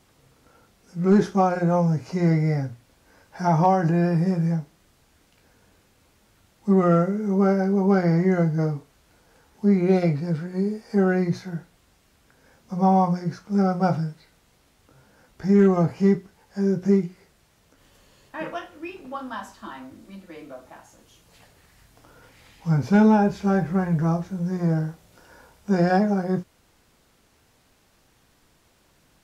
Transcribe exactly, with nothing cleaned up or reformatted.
The blue spot is on the key again. How hard did it hit him? We were away, away a year ago. We eat eggs every, every Easter. My mama makes lemon muffins. Peter will keep at the peak. All right, what, read one last time. Read the rainbow passage. When sunlight strikes raindrops in the air, they act like